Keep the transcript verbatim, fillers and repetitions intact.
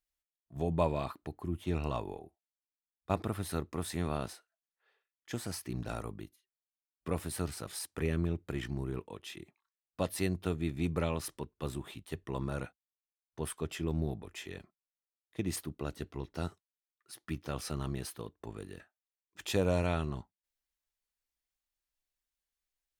V obavách pokrutil hlavou. Pán profesor, prosím vás, čo sa s tým dá robiť? Profesor sa vzpriamil, prižmúril oči. Pacientovi vybral spod pazuchy teplomer. Poskočilo mu obočie. Kedy stúpla teplota? Spýtal sa na miesto odpovede. Včera ráno.